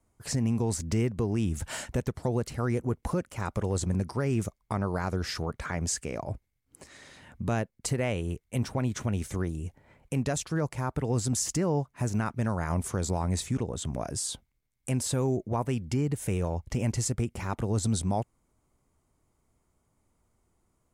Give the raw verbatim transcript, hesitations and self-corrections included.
Marx and Engels did believe that the proletariat would put capitalism in the grave on a rather short time scale. But today, in twenty twenty-three, industrial capitalism still has not been around for as long as feudalism was. And so, while they did fail to anticipate capitalism's multiple